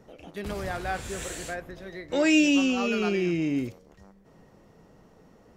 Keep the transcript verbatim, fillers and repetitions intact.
Yo no voy a hablar, tío, porque parece eso que... que ¡Uy! Que